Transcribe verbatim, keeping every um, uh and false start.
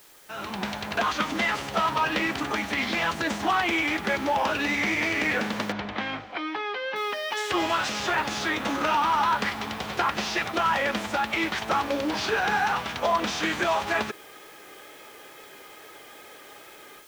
Даже вместо молитвы диезы свои бемоли. Сумасшедший дурак, так считается, и к тому же он живет.